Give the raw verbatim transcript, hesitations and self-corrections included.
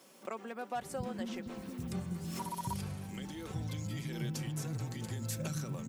პრობლემა ბარსელონაში. მედია ჰოლდინგი ჰერეთი წარმოგიდგენთ ახალ